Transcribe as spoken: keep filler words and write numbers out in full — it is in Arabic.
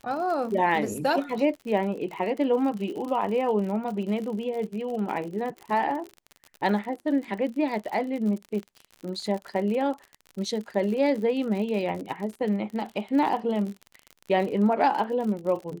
آه، يعني في بالضبط. حاجات يعني الحاجات اللي هُم بيقولوا عليها وإن هُم بينادوا بيها دي وعايزينها تتحقق، أنا حاسة إن الحاجات دي هتقلل من الست، مش هتخلّيها مش هتخلّيها زي ما هي، يعني حاسة إن إحنا إحنا أغلى م يعني المرأة أغلى من الرجل.